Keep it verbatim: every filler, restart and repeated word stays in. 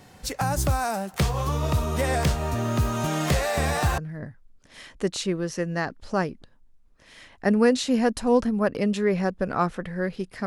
She asphalt. Yeah. Yeah. On her that she was in that plight. And when she had told him what injury had been offered her, he